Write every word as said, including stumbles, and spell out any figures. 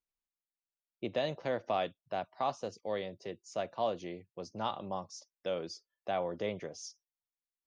He then clarified that process-oriented psychology was not amongst those that were dangerous.